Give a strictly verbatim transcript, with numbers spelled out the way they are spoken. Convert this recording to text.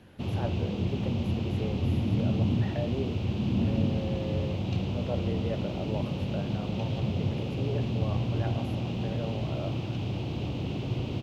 صعب جدا بالنسبة لي في في الوقت الحالي، آه، نظرا لضيق الوقت، فأنا مرغم بالكثير ولها أثر